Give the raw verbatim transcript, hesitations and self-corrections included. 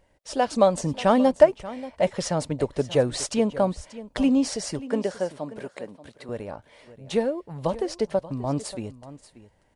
Slegs mans in China tyd. Ek gesels met dokter Joe Steenkamp, kliniese sielkundige van Brooklyn, Pretoria. Joe, wat is dit wat mans weet?